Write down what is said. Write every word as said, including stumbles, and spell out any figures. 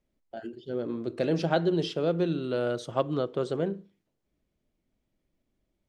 عند شباب ما بتكلمش حد من الشباب ال- صحابنا بتوع زمان.